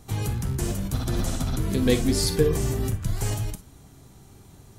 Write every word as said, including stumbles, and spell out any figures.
You make me spin.